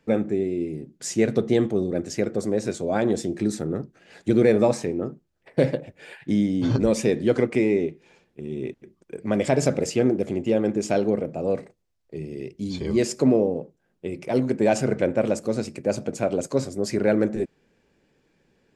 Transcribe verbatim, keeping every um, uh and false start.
durante cierto tiempo, durante ciertos meses o años incluso, ¿no? Yo duré doce, ¿no? Y no sé, yo creo que eh, manejar esa presión definitivamente es algo retador. Eh, y, Sí, y es como eh, algo que te hace replantar las cosas y que te hace pensar las cosas, ¿no? Si realmente